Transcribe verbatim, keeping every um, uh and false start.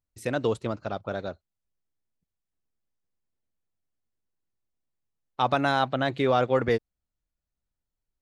इससे ना दोस्ती मत खराब करा कर। अपना अपना क्यू आर कोड भेज।